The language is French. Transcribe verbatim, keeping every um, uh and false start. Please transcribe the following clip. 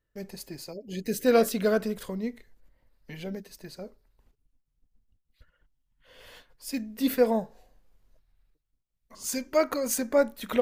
Jamais testé ça. J'ai testé la cigarette électronique, mais jamais testé ça. C'est différent. C'est pas comme, c'est pas du club